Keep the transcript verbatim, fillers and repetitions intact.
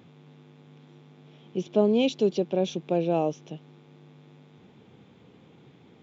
исполняй что у тебя прошу пожалуйста